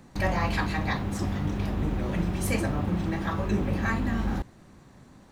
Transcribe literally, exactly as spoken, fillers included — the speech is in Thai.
ก็ได้ค่ะทางการส่งพันธุ์แถวหนึ่งเนอะอันนี้พิเศษสำหรับคุณพิงนะคะคนอื่นไม่ให้นะ